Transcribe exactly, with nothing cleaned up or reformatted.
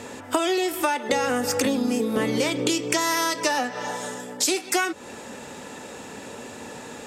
Only for dance, screaming my Lady Gaga. She come.